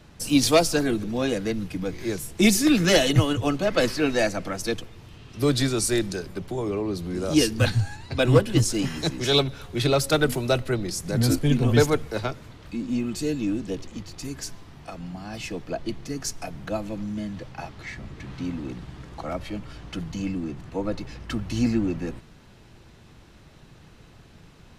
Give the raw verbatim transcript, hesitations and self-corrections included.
It's first started with Moi and then Kibaki. Yes. It's still there, you know, on paper it's still there as a parastatal. Though Jesus said uh, the poor will always be with us. Yes, but but what we're saying is... we, shall have, we shall have started from that premise. That uh, you know, never, uh-huh. He will tell you that it takes a martial plan, it takes a government action to deal with corruption, to deal with poverty, to deal with the